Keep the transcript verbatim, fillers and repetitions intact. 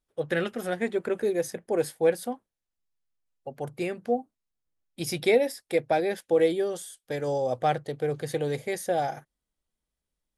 Obtener los personajes yo creo que debe ser por esfuerzo o por tiempo. Y si quieres, que pagues por ellos, pero aparte, pero que se lo dejes a